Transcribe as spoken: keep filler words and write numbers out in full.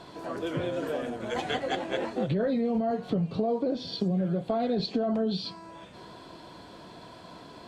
Living in the van. Gary Newmark from Clovis, one of the finest drummers